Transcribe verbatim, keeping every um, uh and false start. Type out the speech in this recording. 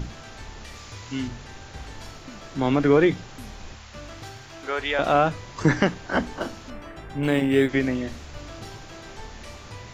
मोहम्मद गौरी गौरिया नहीं, ये भी नहीं है।